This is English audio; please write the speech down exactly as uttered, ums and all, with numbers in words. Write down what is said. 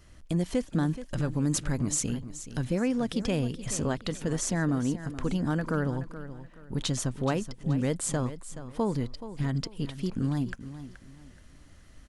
In the fifth month of a woman's pregnancy, a very lucky day is selected for the ceremony of putting on a girdle, which is of white and red silk, folded and eight feet in length.